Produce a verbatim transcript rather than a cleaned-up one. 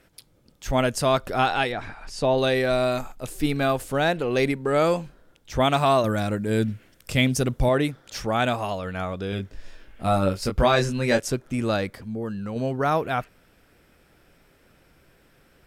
trying to talk. I, I saw a uh, a female friend, a lady bro, trying to holler at her, dude. Came to the party, trying to holler now, dude. Uh, surprisingly, I took the like more normal route after.